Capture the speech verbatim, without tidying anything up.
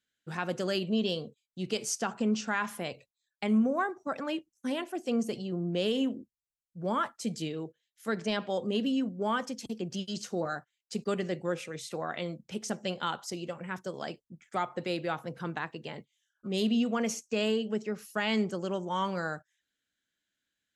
you have a delayed meeting, you get stuck in traffic. And more importantly, plan for things that you may want to do. For example, maybe you want to take a detour to go to the grocery store and pick something up so you don't have to like drop the baby off and come back again. Maybe you want to stay with your friends a little longer.